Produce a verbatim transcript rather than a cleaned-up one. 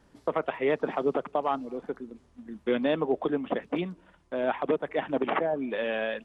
مصطفى تحياتي لحضرتك طبعا ولأسرة البرنامج وكل المشاهدين. حضرتك احنا بالفعل